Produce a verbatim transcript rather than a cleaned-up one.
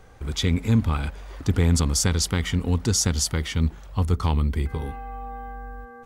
the Qing Empire depends on the satisfaction or dissatisfaction of the common people.